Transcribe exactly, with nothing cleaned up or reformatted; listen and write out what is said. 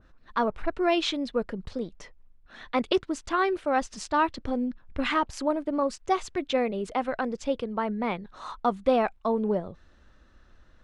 our preparations were complete, and it was time for us to start upon perhaps one of the most desperate journeys ever undertaken by men of their own will.